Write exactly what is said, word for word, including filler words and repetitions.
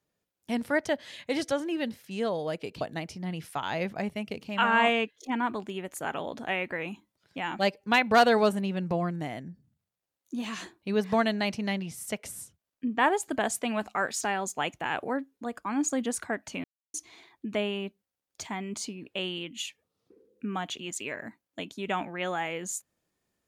And for it to, it just doesn't even feel like it, what, nineteen ninety-five, I think it came out. I cannot believe it's that old. I agree. Yeah. Like, my brother wasn't even born then. Yeah. He was born in nineteen ninety-six. That is the best thing with art styles like that, or, like, honestly, just cartoons. They tend to age much easier. Like, you don't realize